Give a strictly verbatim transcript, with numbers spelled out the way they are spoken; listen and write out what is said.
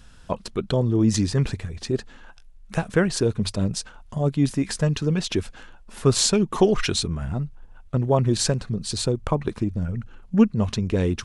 but Don Luisi is implicated, that very circumstance argues the extent of the mischief, for so cautious a man, and one whose sentiments are so publicly known, would not engage